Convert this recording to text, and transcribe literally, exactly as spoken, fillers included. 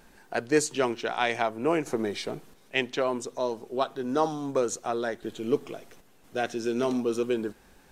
At this juncture, I have no information in terms of what the numbers are likely to look like. That is, the numbers of individuals